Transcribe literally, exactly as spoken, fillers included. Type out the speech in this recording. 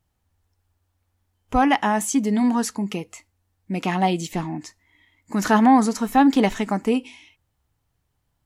Paul a ainsi de nombreuses conquêtes. Mais Carla est différente. Contrairement aux autres femmes qu'il a fréquentées,